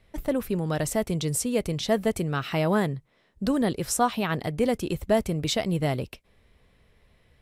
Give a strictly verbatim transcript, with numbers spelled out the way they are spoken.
يتمثل في ممارسات جنسية شاذة مع حيوان دون الإفصاح عن أدلة إثبات بشأن ذلك.